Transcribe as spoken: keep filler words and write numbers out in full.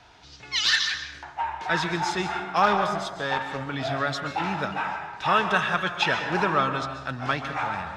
As you can see, I wasn't spared from Millie's harassment either. Time to have a chat with her owners and make a plan.